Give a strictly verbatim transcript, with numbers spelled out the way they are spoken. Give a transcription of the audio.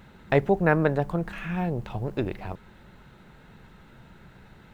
ไอ้พวกนั้นมันจะค่อนข้างท้องอืดครับ